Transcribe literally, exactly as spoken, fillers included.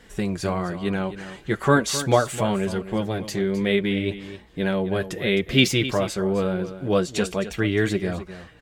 things are. You know, your current smartphone is equivalent to maybe, you know, what a P C processor was was just like three years ago.